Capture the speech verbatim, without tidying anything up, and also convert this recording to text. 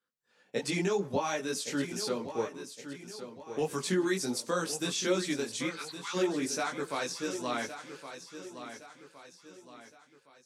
And do you know why this truth is so important? Well, for two reasons. First, this shows you that Jesus willingly sacrificed his life